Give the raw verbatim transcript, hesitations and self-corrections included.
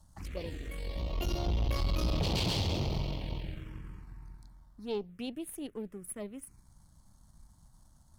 करेंगे। ये BBC Urdu service